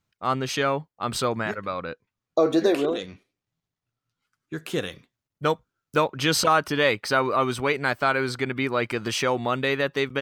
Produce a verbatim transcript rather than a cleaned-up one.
on the show. I'm so mad You're... about it. Oh, did You're they really? Kidding. You're kidding. Nope. Nope. Just saw it today because I, I was waiting. I thought it was going to be like a, the show Monday that they've been